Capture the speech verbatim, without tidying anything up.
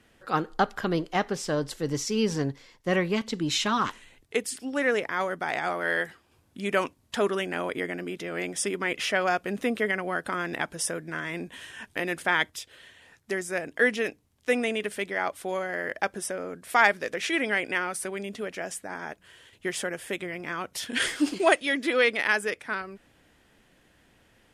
on upcoming episodes for the season that are yet to be shot. It's literally hour by hour. You don't totally know what you're going to be doing. So you might show up and think you're going to work on episode nine. And in fact, there's an urgent thing they need to figure out for episode five that they're shooting right now. So we need to address that. You're sort of figuring out what you're doing as it comes.